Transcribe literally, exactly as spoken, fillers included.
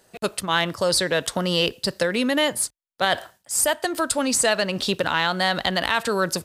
cooked mine closer to twenty-eight to thirty minutes, but set them for twenty-seven and keep an eye on them. And then afterwards, of